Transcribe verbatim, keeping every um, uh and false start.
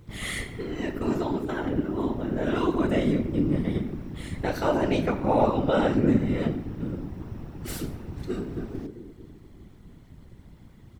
กูสงสารลูกมันแล้วลูกกูจะอยู่ยังไงแล้วเขาสนิทกับพ่อเขามากเลย